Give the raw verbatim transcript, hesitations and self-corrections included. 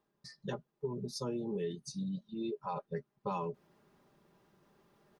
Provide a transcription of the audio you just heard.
一般雖未至於壓力爆